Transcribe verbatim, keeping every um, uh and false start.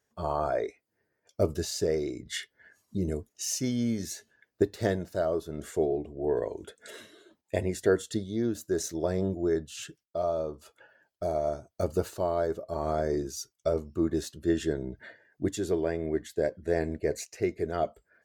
eye of the sage, you know, sees the ten thousand fold world. And he starts to use this language of uh, of the five eyes of Buddhist vision, which is a language that then gets taken up